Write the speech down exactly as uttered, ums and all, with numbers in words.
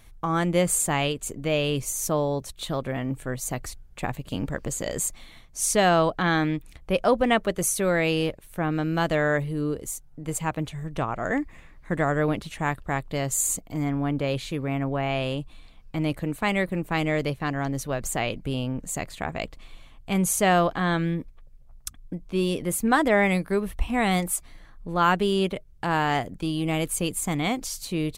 On this site, they sold children for sex trafficking purposes. So um, they open up with a story from a mother who this happened to her daughter. Her daughter went to track practice, and then one day she ran away, and they couldn't find her, couldn't find her. They found her on this website being sex trafficked. And so um, the this mother and a group of parents lobbied uh, the United States Senate to